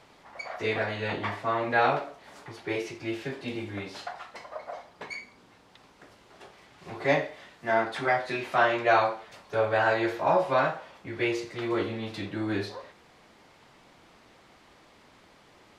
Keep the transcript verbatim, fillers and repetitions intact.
theta that you found out is basically fifty degrees. Okay, now to actually find out the value of alpha, you basically what you need to do is